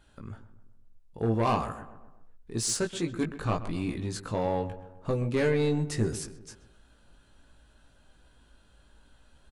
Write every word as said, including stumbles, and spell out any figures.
Ovar is such a good copy, it is called Hungarian Tilsit.